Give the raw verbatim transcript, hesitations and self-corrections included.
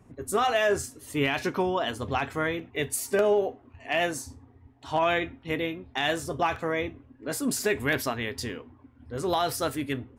It's not as theatrical as the Black Parade. It's still as hard hitting as the Black Parade. There's some sick riffs on here too. There's a lot of stuff you can